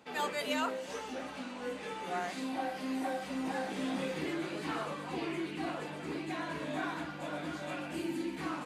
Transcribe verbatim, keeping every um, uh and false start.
No video? Right.